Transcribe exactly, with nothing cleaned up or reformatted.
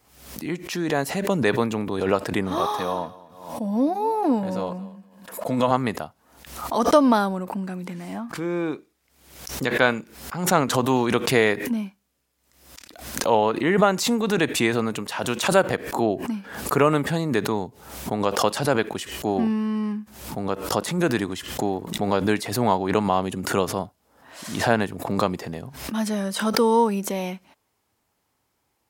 일주일에 한 세 번, 네 번 정도 연락드리는 것 같아요. 오. 그래서 공감합니다. 어떤 마음으로 공감이 되나요? 그 약간 항상 저도 이렇게 네. 어, 일반 친구들에 비해서는 좀 자주 찾아뵙고 네. 그러는 편인데도 뭔가 더 찾아뵙고 싶고 음... 뭔가 더 챙겨드리고 싶고 뭔가 늘 죄송하고 이런 마음이 좀 들어서 이 사연에 좀 공감이 되네요. 맞아요. 저도 이제